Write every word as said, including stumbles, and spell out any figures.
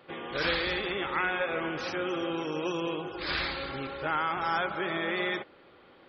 ريعة وشوف تعبت